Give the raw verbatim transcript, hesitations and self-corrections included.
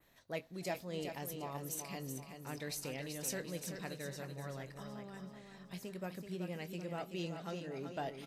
Like we definitely, like, we definitely as moms, as moms can, can understand, understand, you know, certainly, you know, competitors, certainly competitors are more like, oh, I'm, I think about competing and I think about being hungry, but